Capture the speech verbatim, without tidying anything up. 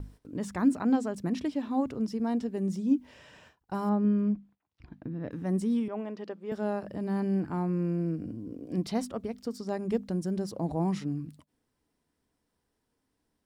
ist ganz anders als menschliche Haut. Und sie meinte, wenn sie, ähm, wenn sie jungen TätowiererInnen ähm, ein Testobjekt sozusagen gibt, dann sind es Orangen.